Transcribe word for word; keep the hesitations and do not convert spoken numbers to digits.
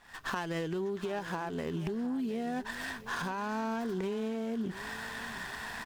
Hallelujah, hallelujah, hallelujah.